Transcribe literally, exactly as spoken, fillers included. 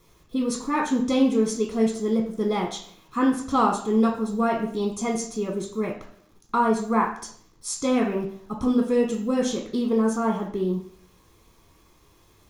He was crouching dangerously close to the lip of the ledge, hands clasped and knuckles white with the intensity of his grip, eyes rapt, staring, upon the verge of worship even as I had been.